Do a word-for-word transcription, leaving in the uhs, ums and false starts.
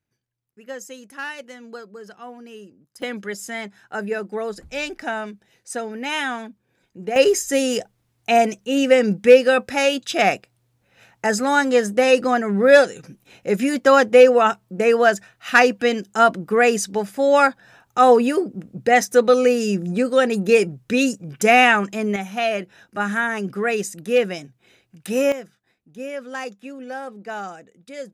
Because, see, tithing was only ten percent of your gross income. So now they see an even bigger paycheck. As long as they going to really, if you thought they were, they was hyping up grace before, oh, you best to believe you're going to get beat down in the head behind grace giving. Give, give like you love God. Just